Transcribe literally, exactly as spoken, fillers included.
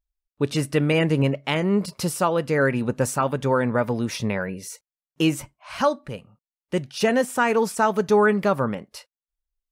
which is demanding an end to solidarity with the Salvadoran revolutionaries, is helping the genocidal Salvadoran government